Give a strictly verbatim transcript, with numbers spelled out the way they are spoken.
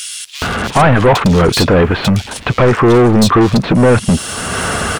I have often wrote to Davison to pay for all the improvements at Merton.